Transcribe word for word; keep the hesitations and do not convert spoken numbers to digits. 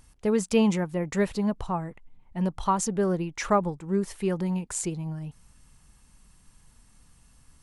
There was danger of their drifting apart, and the possibility troubled Ruth Fielding exceedingly.